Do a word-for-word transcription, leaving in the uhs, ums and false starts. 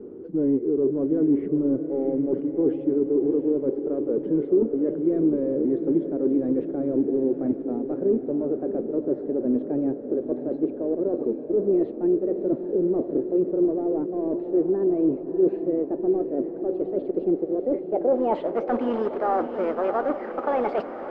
Rozmawialiśmy o możliwości, żeby uregulować sprawę czynszu. Jak wiemy, jest to liczna rodzina i mieszkają u państwa Bahrein, to może taka proces do mieszkania, który potrwa gdzieś koło roku. Również pani dyrektor MOPR poinformowała o przyznanej już za pomocę w kwocie sześć tysięcy złotych. Jak również wystąpili do wojewody o kolejne sześć